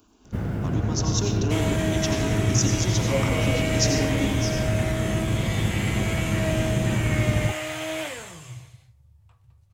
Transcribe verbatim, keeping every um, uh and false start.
but we must also interact with each other as citizens of our country as human beings.